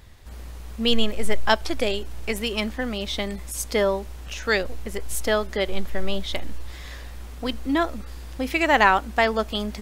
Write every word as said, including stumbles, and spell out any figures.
Meaning, is it up to date? Is the information still true? Is it still good information? We know we figure that out by looking to